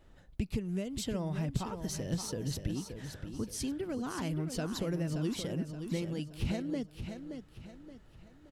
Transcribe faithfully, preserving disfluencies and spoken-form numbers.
The conventional, the conventional hypothesis, hypothesis, so to speak, so to speak would seem to rely on some sort of evolution, namely chemi- chemi- chemi-